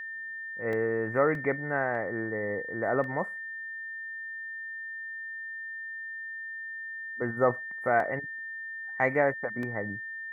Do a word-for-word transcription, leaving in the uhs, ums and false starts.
آه، جار الجبنة اللي, اللي قلب مصر. بالظبط، فانت حاجة شبيهة دي.